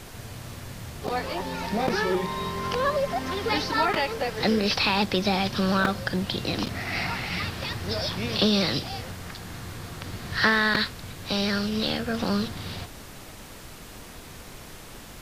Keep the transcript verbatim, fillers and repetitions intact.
I'm just happy that I can walk again. And I am never going